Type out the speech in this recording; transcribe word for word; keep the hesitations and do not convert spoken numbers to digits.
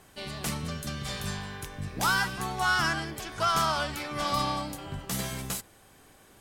One for one to call your own.